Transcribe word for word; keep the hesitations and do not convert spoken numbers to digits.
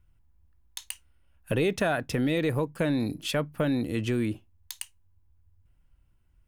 Reta temerre hokkan cappan e jowi.